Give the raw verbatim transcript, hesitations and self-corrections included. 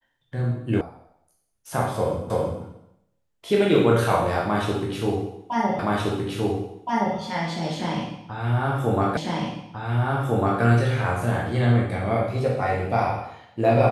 เริ่มหรือสับสนสนที่มันอยู่บนเขาเลยครับมาชูปิกชูมาใช่ชูปิกชูใช่ใช่ใช่ใช่อ่าผมอะใช่อ่าผมอะกำลังจะถามสถานที่นั้นเหมือนกันว่าพี่จะไปหรือเปล่าแล้วแบบ